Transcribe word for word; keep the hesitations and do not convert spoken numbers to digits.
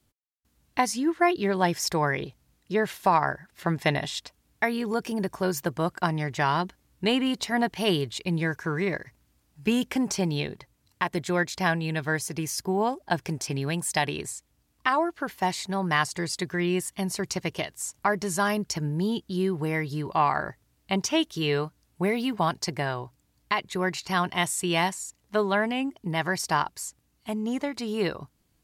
As you write your life story, you're far from finished. Are you looking to close the book on your job? Maybe turn a page in your career? Be continued at the Georgetown University School of Continuing Studies. Our professional master's degrees and certificates are designed to meet you where you are and take you where you want to go. At Georgetown S C S, the learning never stops, and neither do you.